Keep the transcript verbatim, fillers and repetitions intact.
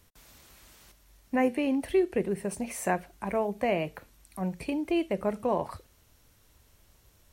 Wna i fynd rhywbryd wythnos nesaf ar ôl deg, ond cyn deuddeg o'r gloch.